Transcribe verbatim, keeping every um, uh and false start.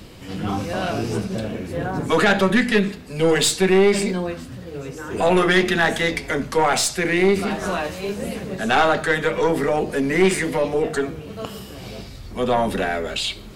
We gaan tot ook in het nooiste regen. Alle weken heb ik een kwaste regen. En daar kun je overal een negen van maken, wat dan een vrouw was.